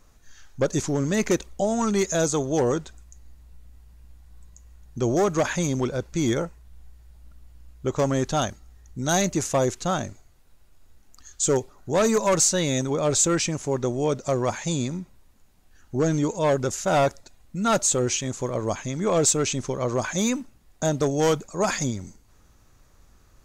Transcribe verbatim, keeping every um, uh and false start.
But if we will make it only as a word, the word Rahim will appear, look how many times, ninety-five times. So why you are saying we are searching for the word Ar-Rahim when you are the fact not searching for Ar-Rahim? You are searching for Ar-Rahim and the word Rahim.